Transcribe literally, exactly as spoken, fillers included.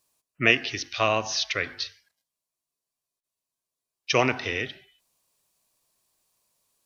make his paths straight. John appeared,